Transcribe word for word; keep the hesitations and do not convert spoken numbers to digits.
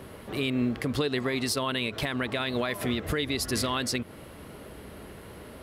in completely redesigning a camera, going away from your previous designs and